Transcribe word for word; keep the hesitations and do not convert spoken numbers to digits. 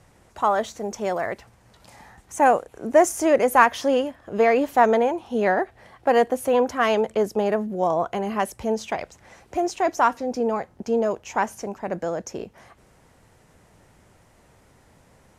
polished and tailored. So this suit is actually very feminine here, but at the same time is made of wool and it has pinstripes. Pinstripes often denote, denote trust and credibility.